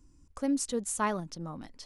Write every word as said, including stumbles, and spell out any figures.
Clem stood silent a moment.